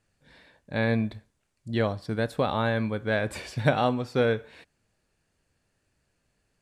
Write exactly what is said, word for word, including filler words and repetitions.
And yeah, so that's where I am with that. So I'm also